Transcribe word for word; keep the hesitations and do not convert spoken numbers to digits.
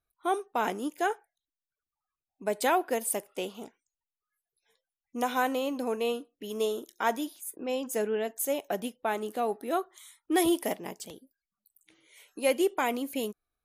हम पानी का बचाव कर सकते हैं। नहाने, धोने, पीने आदि में ज़रूरत से अधिक पानी का उपयोग नहीं करना चाहिए। यदि पानी फेंक